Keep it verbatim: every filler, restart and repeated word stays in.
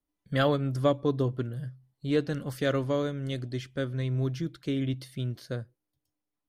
"Miałem dwa podobne; jeden ofiarowałem niegdyś pewnej młodziutkiej Litwince."